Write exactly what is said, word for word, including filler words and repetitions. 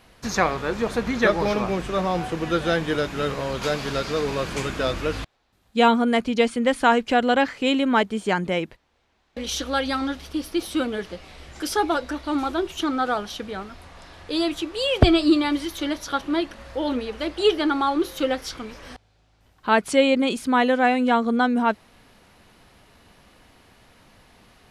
çağırdınız, yoxsa digər qonşular? Qonşular hamısı burada zəng elədilər, zəng elədilər, onlar sonra gəldilər. Yanğın nəticəsində sahibkarlara xeyli maddi ziyan dəyib. İşıqlar yanırdı, tez-tez sönürdü. Qısa qapanmadan dükanlar alışıb yanıb. Elə ki, bir dənə iynəmizi çölə çıxartmaq olmayıb da, bir dənə malımız çölə çıxmayıb. Hadisə yerinə İsmaili rayon yanğından mühafizə